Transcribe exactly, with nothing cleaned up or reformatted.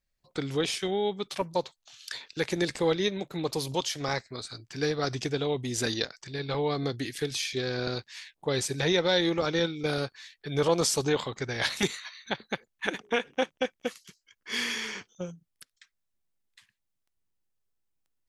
الوش وبتربطه. لكن الكوالين ممكن ما تظبطش معاك، مثلا تلاقي بعد كده اللي هو بيزيق، تلاقي اللي هو ما بيقفلش آه، كويس، اللي هي بقى يقولوا عليها ال- النيران الصديقة كده يعني.